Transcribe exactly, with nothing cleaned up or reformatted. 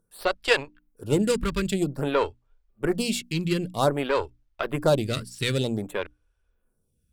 సత్యన్ రెండో ప్రపంచ యుద్ధంలో బ్రిటిష్ ఇండియన్ ఆర్మీలో అధికారిగా సేవలందించారు.